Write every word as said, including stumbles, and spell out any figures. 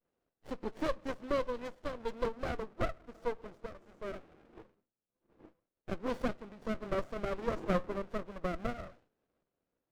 to protect his mother and his family no matter what the circumstances are. I wish I can be talking about somebody else like what I'm talking about now.